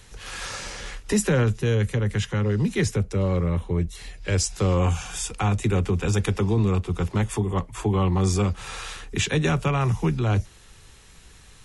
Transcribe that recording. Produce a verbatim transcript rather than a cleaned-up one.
Tisztelt Kerekes Károly, mi késztette arra, hogy ezt az átiratot, ezeket a gondolatokat megfogalmazza, és egyáltalán hogy lát